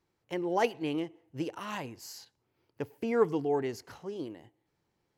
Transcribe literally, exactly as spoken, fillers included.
enlightening the eyes. The fear of the Lord is clean.